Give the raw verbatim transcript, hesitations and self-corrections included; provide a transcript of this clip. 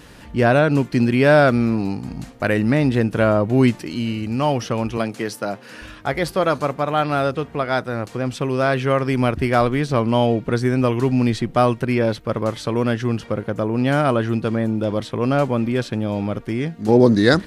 i ara n'obtindria per ell menys entre vuit i nou segons l'enquesta. A aquesta hora, per parlar-ne de tot plegat, podem saludar Jordi Martí Galvis, el nou president del grup municipal Tries per Barcelona Junts per Catalunya a l'Ajuntament de Barcelona. Bon dia, senyor Martí. Molt bon dia.